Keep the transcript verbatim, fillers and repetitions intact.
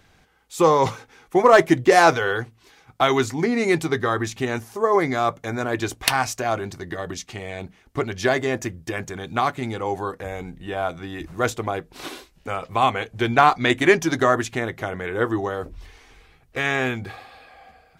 So from what I could gather, I was leaning into the garbage can, throwing up, and then I just passed out into the garbage can, putting a gigantic dent in it, knocking it over, and yeah, the rest of my uh, vomit did not make it into the garbage can. It kind of made it everywhere. And